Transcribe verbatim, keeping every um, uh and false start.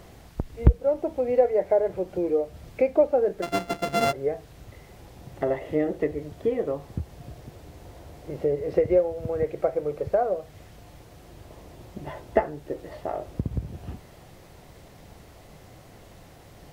Si de pronto pudiera viajar al futuro, ¿qué cosa del presente cambiaría? A la gente que quiero. ¿Y se, sería un, un equipaje muy pesado? Bastante pesado.